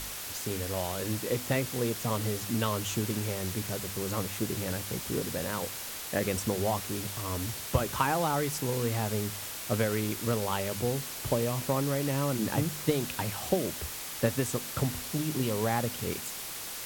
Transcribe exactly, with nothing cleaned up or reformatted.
seen at all. And it, thankfully, it's on his non-shooting hand, because if it was on a shooting hand, I think he would have been out against Milwaukee. Um, but Kyle Lowry's slowly having a very reliable playoff run right now, and mm-hmm. I think, I hope that this completely eradicates